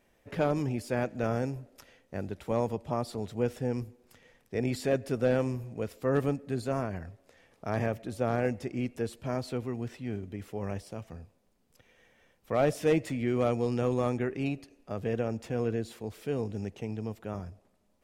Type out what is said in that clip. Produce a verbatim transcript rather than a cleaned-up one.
Come, he sat down, and the twelve apostles with him. Then he said to them, with fervent desire, I have desired to eat this Passover with you before I suffer. For I say to you, I will no longer eat of it until it is fulfilled in the kingdom of God.